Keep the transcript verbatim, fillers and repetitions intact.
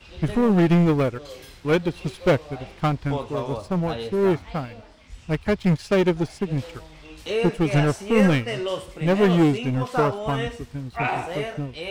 Before reading the letter, led to suspect that its contents were of a somewhat serious kind by catching sight of the signature, which was in her full name, never used in her correspondence with him since his first note.